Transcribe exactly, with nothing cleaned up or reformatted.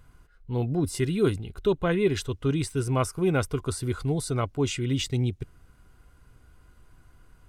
Ну, будь серьезней. Кто поверит, что турист из Москвы настолько свихнулся на почве личной неприятности?